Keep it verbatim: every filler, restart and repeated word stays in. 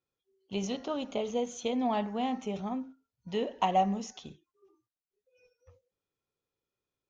Les autorités alsaciennes ont alloué un terrain de à la mosquée.